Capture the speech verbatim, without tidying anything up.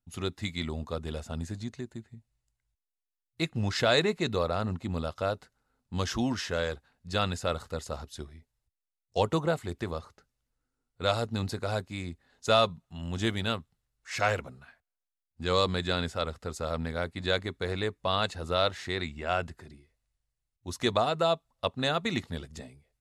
صورت تھی کہ لوگوں کا دل آسانی سے جیت لیتی تھی۔ ایک مشاعرے کے دوران ان کی ملاقات مشہور شاعر جان نثار اختر صاحب سے ہوئی۔ آٹوگراف لیتے وقت راحت نے ان سے کہا کہ صاحب مجھے بھی نا شاعر بننا ہے۔ جواب میں جان نثار اختر صاحب نے کہا کہ جا کے پہلے پانچ ہزار شعر یاد کریے، اس کے بعد آپ اپنے آپ ہی لکھنے لگ جائیں گے۔